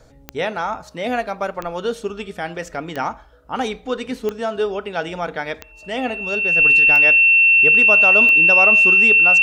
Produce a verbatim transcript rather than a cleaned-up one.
ஏன்னா ஸ்னேகனை கம்பேர் பண்ணும்போது ஸ்ருதிக்கு ஃபேன் பேஸ் கம்மி தான். ஆனால் இப்போதைக்கு ஸ்ருதி தான் வந்து ஓட்டிங் அதிகமாக இருக்காங்க. ஸ்னேகனுக்கு முதல் பேச பிடிச்சிருக்காங்க. எப்படி பார்த்தாலும் இந்த வாரம் ஸ்ருதி எப்படின்னா